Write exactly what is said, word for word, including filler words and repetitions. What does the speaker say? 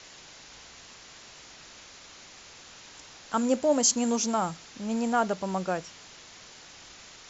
а мне помощь не нужна мне не надо помогать